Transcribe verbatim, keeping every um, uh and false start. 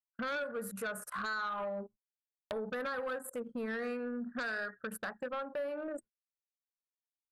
her was just how open I was to hearing her perspective on things.